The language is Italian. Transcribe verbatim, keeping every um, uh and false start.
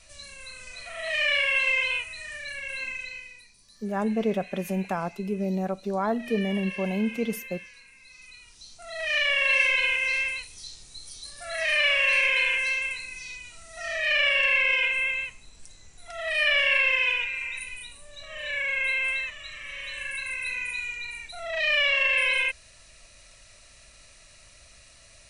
Gli alberi rappresentati divennero più alti e meno imponenti rispetto